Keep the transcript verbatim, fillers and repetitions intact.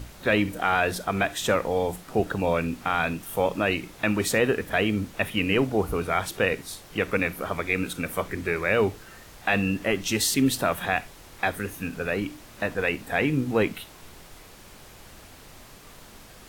described as a mixture of Pokemon and Fortnite, and we said at the time, if you nail both those aspects, you're going to have a game that's going to fucking do well. And it just seems to have hit everything at the right at the right time. Like,